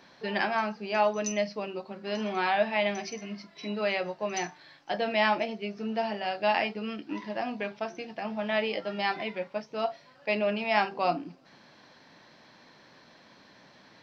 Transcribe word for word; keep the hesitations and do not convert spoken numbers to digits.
ꯑꯗꯨꯅ ꯑꯉꯥꯡꯁꯨ ꯌꯥꯎꯕꯅꯤꯅ ꯁꯣꯟꯕ ꯈꯣꯠꯄꯗ ꯅꯨꯡꯉꯥꯏꯔꯣꯏ ꯍꯥꯏꯅ ꯉꯁꯤ ꯑꯗꯨꯝ ꯊꯤꯟꯗꯣꯛꯑꯦꯕꯀꯣ ꯃꯌꯥꯝ ꯑꯗꯣ ꯃꯌꯥꯝ ꯑꯩ ꯍꯧꯖꯤꯛ ꯌꯨꯝꯗ ꯍꯜꯂꯛꯑꯒ ꯑꯩ ꯑꯗꯨꯝ ꯈꯤꯇꯪ ꯕ꯭ꯔꯦꯛꯐꯥꯁꯀꯤ ꯈꯤꯇꯪ ꯍꯣꯠꯅꯔꯤ ꯑꯗꯣ ꯃꯌꯥꯝ ꯑꯩ ꯕ꯭ꯔꯦꯛꯐꯥꯁꯇꯣ ꯀꯩꯅꯣꯅꯤ ꯃꯌꯥꯝ ꯀꯣ